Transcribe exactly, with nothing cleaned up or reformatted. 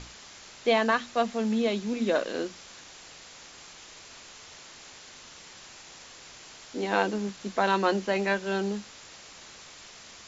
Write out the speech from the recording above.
der Nachbar von Mia Julia ist. Ja, das ist die Ballermann-Sängerin.